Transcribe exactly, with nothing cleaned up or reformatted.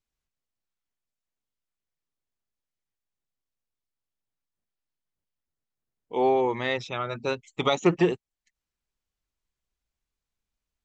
اوه ماشي، يعني انت تبقى ست.